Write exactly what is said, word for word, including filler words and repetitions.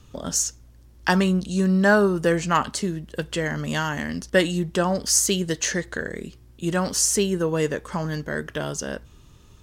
I mean, you know there's not two of Jeremy Irons, but you don't see the trickery. You don't see the way that Cronenberg does it.